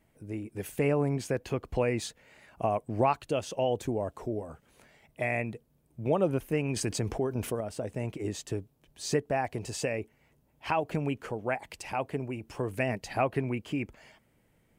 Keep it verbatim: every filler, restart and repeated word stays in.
the, the failings that took place uh, rocked us all to our core. And one of the things that's important for us, I think, is to sit back and to say, how can we correct? How can we prevent? How can we keep